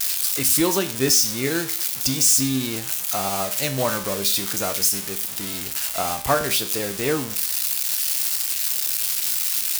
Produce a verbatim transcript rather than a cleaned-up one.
it feels like this year D C uh, and Warner Brothers too, because obviously the the uh, partnership there, they're